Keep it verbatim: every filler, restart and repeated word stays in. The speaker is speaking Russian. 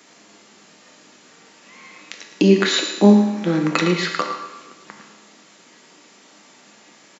икс о на английском